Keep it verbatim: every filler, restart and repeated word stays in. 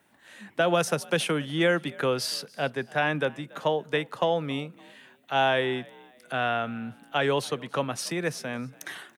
That was a special year because at the time that they call they called me, I um, I also become a citizen